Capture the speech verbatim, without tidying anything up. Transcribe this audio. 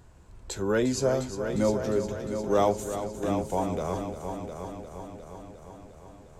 Teresa, Mildred, Ralph, and Vonda